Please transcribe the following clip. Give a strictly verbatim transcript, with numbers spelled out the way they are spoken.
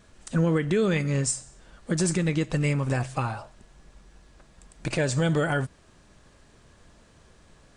And what we're doing is we're just going to get the name of that file. Because remember, our